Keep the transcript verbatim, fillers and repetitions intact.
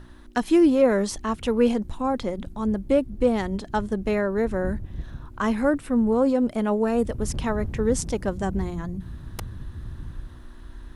A few years after we had parted on the big bend of the Bear River, I heard from William in a way that was characteristic of the man.